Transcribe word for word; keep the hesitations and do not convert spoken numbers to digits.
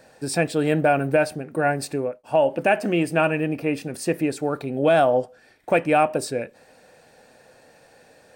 essentially inbound investment grinds to a halt. But that to me is not an indication of CFIUS working well, quite the opposite.